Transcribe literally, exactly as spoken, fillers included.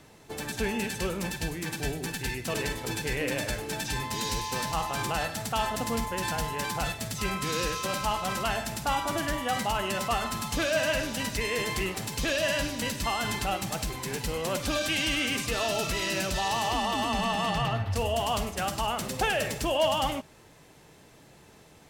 随孙扶一扶，地道连成片。清月说他赶来，打他的魂飞三夜残。清月说他赶来，打他的人仰八夜半。全民皆兵，全民参战，把清月者彻底消灭完。庄稼汉，嘿，庄。